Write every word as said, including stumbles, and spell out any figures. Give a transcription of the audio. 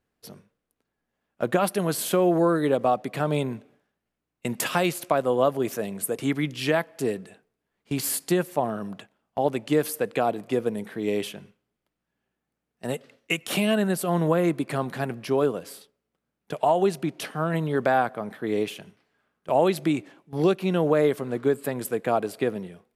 Augustine was so worried about becoming enticed by the lovely things that he rejected, he stiff-armed all the gifts that God had given in creation. And it, it can, in its own way, become kind of joyless, to always be turning your back on creation, to always be looking away from the good things that God has given you.